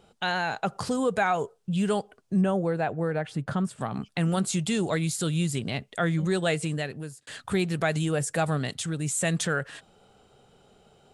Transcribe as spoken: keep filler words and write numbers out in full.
uh, a clue about you don't know where that word actually comes from. And once you do, are you still using it? Are you realizing that it was created by the U S government to really center